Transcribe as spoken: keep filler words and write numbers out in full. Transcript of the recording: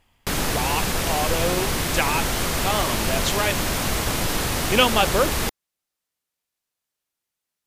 rock auto dot com. That's right. You know, my birthday.